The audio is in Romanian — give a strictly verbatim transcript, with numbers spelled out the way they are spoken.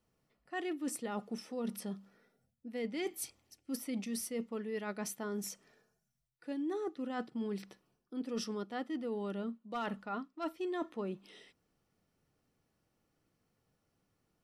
care vâsleau cu forță. Vedeți, spuse Giuseppe lui Ragastans, că n-a durat mult. Într-o jumătate de oră, barca va fi înapoi